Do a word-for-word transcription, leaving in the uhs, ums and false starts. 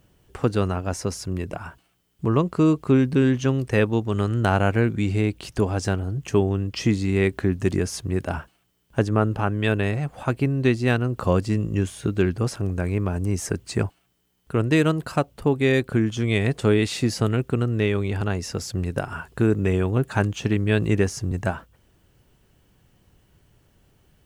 퍼져나갔었습니다. 물론 그 글들 중 대부분은 나라를 위해 기도하자는 좋은 취지의 글들이었습니다. 하지만 반면에 확인되지 않은 거짓 뉴스들도 상당히 많이 있었지요. 그런데 이런 카톡의 글 중에 저의 시선을 끄는 내용이 하나 있었습니다. 그 내용을 간추리면 이랬습니다.